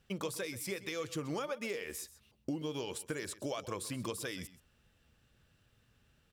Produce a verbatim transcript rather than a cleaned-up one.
cinco, seis, siete, ocho, nueve, diez. uno, dos, tres, cuatro, cinco, seis.